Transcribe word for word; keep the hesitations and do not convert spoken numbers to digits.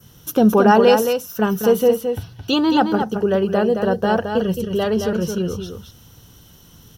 temporales, temporales franceses, franceses tienen, tienen la particularidad de tratar y reciclar esos residuos.